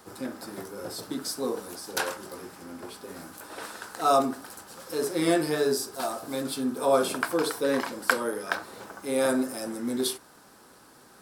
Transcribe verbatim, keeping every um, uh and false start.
attempt to uh, speak slowly so everybody can understand. Um, as Anne has uh, mentioned, oh, I should first thank, I'm sorry, uh, Anne and the ministry